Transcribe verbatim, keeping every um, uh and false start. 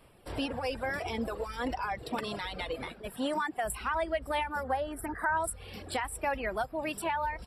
Speed Waver and the wand are twenty-nine ninety-nine. If you want those Hollywood glamour waves and curls, just go to your local retailer.